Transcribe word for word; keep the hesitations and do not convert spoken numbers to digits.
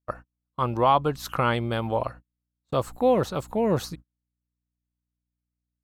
on Robert's crime memoir. So of course, of course,